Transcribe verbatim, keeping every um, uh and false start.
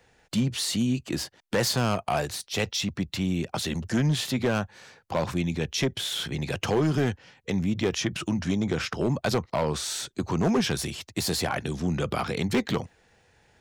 DeepSeek ist besser als ChatGPT, außerdem günstiger, braucht weniger Chips, weniger teure Nvidia-Chips und weniger Strom. Also aus ökonomischer Sicht ist es ja eine wunderbare Entwicklung.